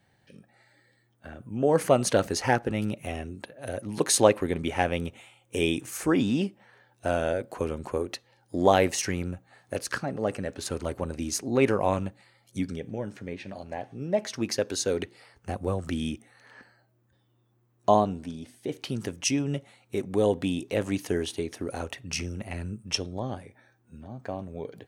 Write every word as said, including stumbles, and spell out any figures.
Uh, more fun stuff is happening, and uh, looks like we're going to be having a free, uh, quote-unquote, live stream that's kind of like an episode like one of these later on. You can get more information on that next week's episode. That will be on the fifteenth of June. It will be every Thursday throughout June and July. Knock on wood.